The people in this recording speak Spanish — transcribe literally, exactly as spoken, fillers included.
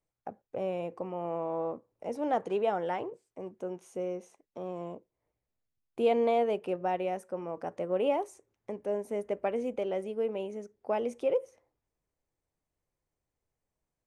ap eh, como es una trivia online, entonces, eh, tiene de que varias como categorías. Entonces, ¿te parece si te las digo y me dices cuáles quieres?